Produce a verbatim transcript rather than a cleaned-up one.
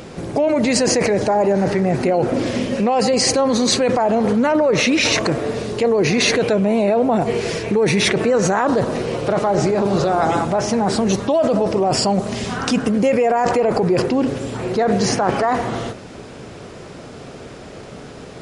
Como diz a secretária Ana Pimentel, nós já estamos nos preparando na logística, que a logística também é uma logística pesada, para fazermos a vacinação de toda a população que deverá ter a cobertura. Quero destacar